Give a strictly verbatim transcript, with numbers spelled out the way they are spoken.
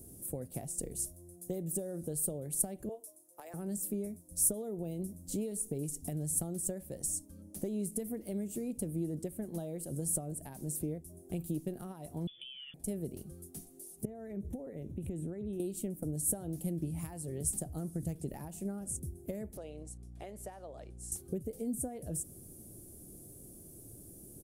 forecasters. They observe the solar cycle, ionosphere, solar wind, geospace, and the sun's surface. They use different imagery to view the different layers of the sun's atmosphere and keep an eye on activity. They are important because radiation from the sun can be hazardous to unprotected astronauts, airplanes, and satellites. With the insight of